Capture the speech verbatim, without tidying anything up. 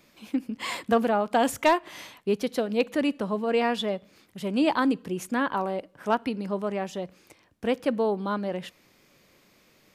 Dobrá otázka. Viete čo, niektorí to hovoria, že, že nie je ani prísna, ale chlapi mi hovoria, že pred tebou máme reš...